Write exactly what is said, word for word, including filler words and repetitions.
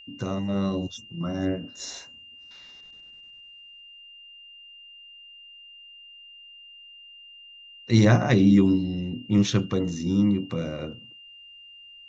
Então, Max. E há aí um, e um champanhezinho para